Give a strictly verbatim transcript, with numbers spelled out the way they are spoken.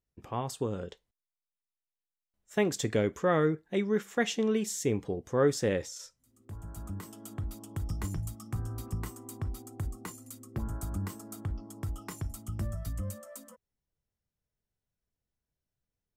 password. Thanks to GoPro, a refreshingly simple process.